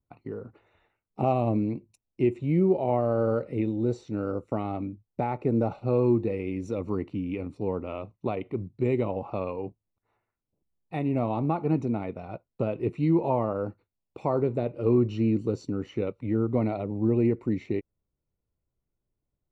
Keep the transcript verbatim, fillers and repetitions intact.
here. Um, if you are a listener from back in the Ho days of Ricky in Florida, like big ol' Ho, and you know, I'm not going to deny that, but if you are part of that O G listenership, you're going to really appreciate